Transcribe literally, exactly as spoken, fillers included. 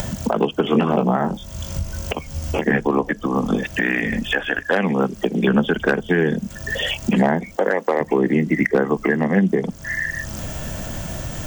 a dos personas armadas, por lo que tú, este, se acercaron, tendrían que acercarse más para, para poder identificarlo plenamente.